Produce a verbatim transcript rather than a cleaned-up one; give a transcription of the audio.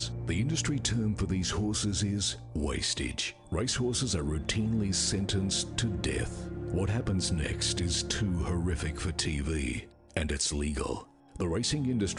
The industry term for these horses is wastage. Racehorses are routinely sentenced to death. What happens next is too horrific for T V, and it's legal. The racing industry